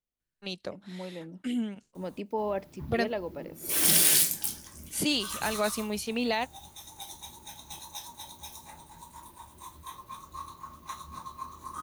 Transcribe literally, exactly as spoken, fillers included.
bonito. Es muy lindo. Como tipo Pero archipiélago parece. sí, algo así muy similar.